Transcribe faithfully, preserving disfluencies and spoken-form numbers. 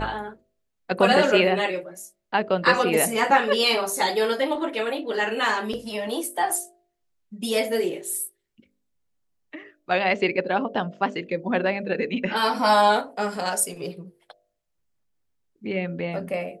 fuera de lo Acontecida, ordinario, pues. acontecida. Acontecida también, o sea, yo no tengo por qué manipular nada. Mis guionistas, diez de diez. Van a decir qué trabajo tan fácil, qué mujer tan entretenida. Ajá, ajá, así mismo. Bien, bien. Ok.